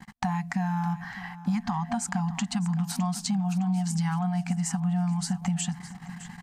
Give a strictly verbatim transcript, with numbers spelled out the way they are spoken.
tak je to otázka určite budúcnosti, možno nevzdialenej, kedy sa budeme musieť tým všet,